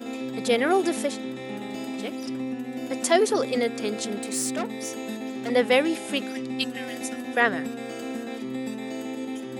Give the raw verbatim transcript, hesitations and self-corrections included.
a general deficient object, a total inattention to stops, and a very frequent ignorance of grammar.